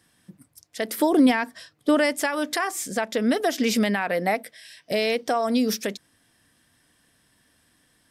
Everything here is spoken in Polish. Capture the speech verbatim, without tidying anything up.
przetwórniach, które cały czas, za czym my weszliśmy na rynek, to oni już przecież